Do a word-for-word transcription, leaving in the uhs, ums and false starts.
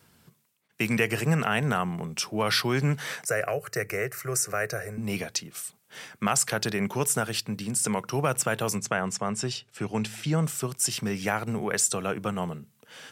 Wegen der geringen Einnahmen und hoher Schulden sei auch der Geldfluss weiterhin negativ. Musk hatte den Kurznachrichtendienst im Oktober zweitausendzweiundzwanzig für rund vierundvierzig Milliarden U S-Dollar übernommen.